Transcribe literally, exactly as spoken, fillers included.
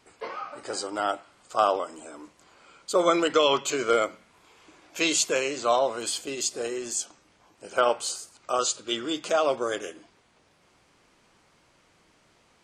because of not following him. So when we go to the feast days, all of his feast days, it helps us to be recalibrated.